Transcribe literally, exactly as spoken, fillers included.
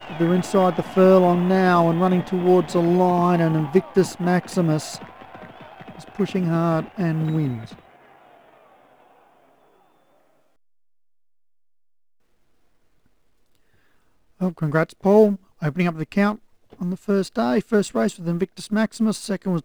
They're inside the furlong now and running towards a line, and Invictus Maximus is pushing hard and wins. Well, congrats, Paul. Opening up the count on the first day. First race with Invictus Maximus. Second was